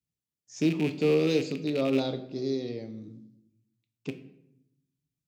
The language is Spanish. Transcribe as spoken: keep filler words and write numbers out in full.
Sí, justo de eso te iba a hablar, que, mm, que